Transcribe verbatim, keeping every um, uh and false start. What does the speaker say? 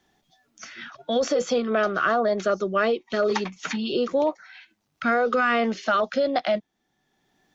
Also seen around the islands are the white-bellied sea eagle, peregrine falcon and